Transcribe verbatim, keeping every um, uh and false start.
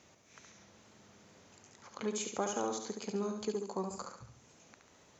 включи пожалуйста кино кинг конг